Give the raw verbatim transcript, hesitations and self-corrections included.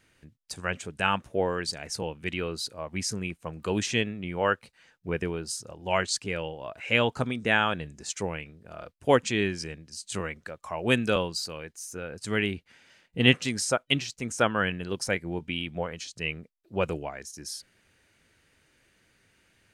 torrential downpours. I saw videos uh, recently from Goshen, New York, where there was a large-scale uh, hail coming down and destroying uh, porches and destroying uh, car windows. So it's uh, it's already an interesting su- interesting summer, and it looks like it will be more interesting weather-wise this